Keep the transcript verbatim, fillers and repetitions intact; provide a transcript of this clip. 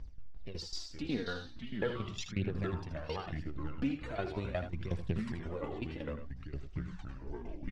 is steer every discrete event in our life because we have the gift of free will. We can